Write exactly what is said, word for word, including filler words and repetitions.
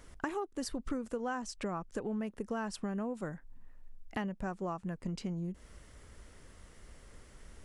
I hope this will prove the last drop that will make the glass run over, Anna Pavlovna continued.